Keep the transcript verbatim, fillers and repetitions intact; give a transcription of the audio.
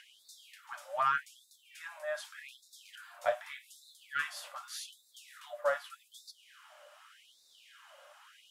with what in this video. I paid the price for the full price for the